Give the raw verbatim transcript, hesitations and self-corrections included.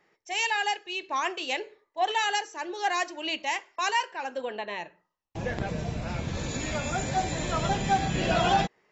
செயலாளர் பி பாண்டியன், பொருளாளர் சண்முகராஜ் உள்ளிட்ட பலர் கலந்து கொண்டனர்.